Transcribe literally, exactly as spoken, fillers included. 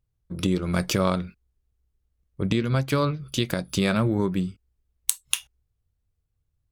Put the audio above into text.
odilo macol. Odilo macol tye ka tyeno awobi.